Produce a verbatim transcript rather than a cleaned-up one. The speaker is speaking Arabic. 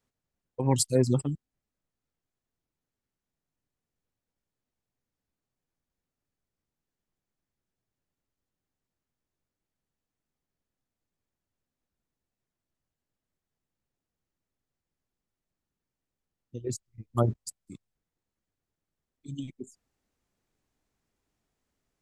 اوفر سايز مثلا. الاس تي.